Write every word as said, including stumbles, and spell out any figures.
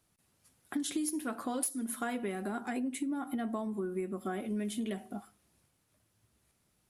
Anschließend war Colsman Freyberger Eigentümer einer Baumwollweberei in Mönchengladbach.